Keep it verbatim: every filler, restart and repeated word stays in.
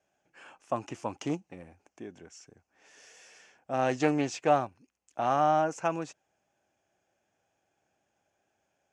펑키 펑키 예, 띄워드렸어요. 아, 이정민 씨가 아 사무실